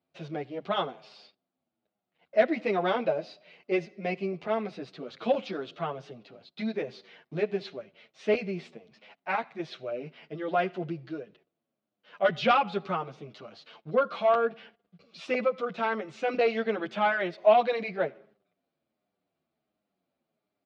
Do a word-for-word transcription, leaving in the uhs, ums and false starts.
is making a promise. Everything around us is making promises to us. Culture is promising to us. Do this, live this way, say these things, act this way, and your life will be good. Our jobs are promising to us. Work hard, save up for retirement, and someday you're going to retire and it's all going to be great.